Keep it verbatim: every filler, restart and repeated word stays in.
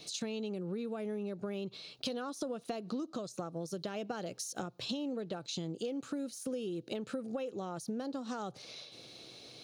training and rewiring your brain can also affect glucose levels of diabetics, uh, pain reduction, improved sleep, improved weight loss, mental health.